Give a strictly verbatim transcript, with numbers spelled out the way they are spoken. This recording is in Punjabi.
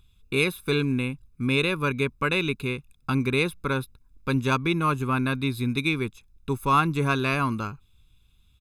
ਇਸ ਫਿਲਮ ਨੇ ਮੇਰੇ ਵਰਗੇ ਪੜ੍ਹੇ-ਲਿਖੇ, ਅੰਗਰੇਜ਼-ਪ੍ਰਸਤ ਪੰਜਾਬੀ ਨੌਜਵਾਨਾਂ ਦੀ ਜ਼ਿੰਦਗੀ ਵਿਚ ਤੂਫਾਨ ਜਿਹਾ ਲੈ ਆਉਂਦਾ.